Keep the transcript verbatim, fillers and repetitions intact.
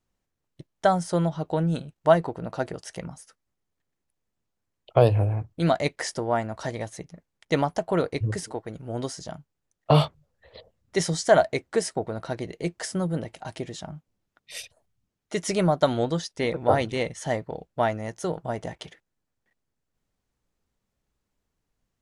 一旦その箱に Y 国の影をつけますと。はいはいはい。今 X と Y の影がついてる。で、またこれを うん X 国に戻すじゃん。あ、で、そしたら X 国の影で X の分だけ開けるじゃん。で、次また戻して Y で最後 Y のやつを Y で開ける。